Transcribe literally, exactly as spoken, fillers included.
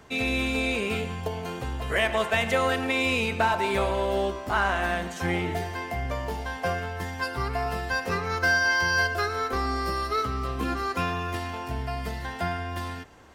Grandpa's banjo and me by the old pine tree.